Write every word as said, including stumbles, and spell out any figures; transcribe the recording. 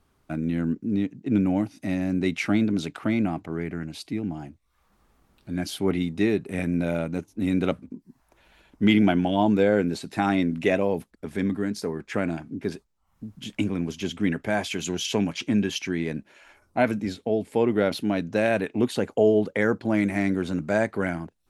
uh, near, near in the north, and they trained him as a crane operator in a steel mine, and that's what he did. And uh, that he ended up meeting my mom there in this Italian ghetto of, of immigrants that were trying to, because England was just greener pastures. There was so much industry, and I have these old photographs of my dad. It looks like old airplane hangars in the background.